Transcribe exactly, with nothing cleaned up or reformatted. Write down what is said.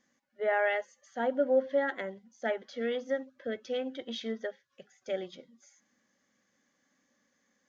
Whereas cyber warfare and cyberterrorism pertain to issues of extelligence.